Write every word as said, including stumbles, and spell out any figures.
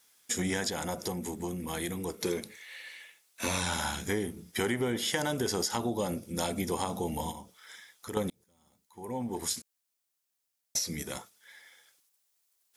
주의하지 않았던 부분, 막 이런 것들, 아, 그 별의별 희한한 데서 사고가 나기도 하고 뭐 그러니까 그런 부분 같습니다.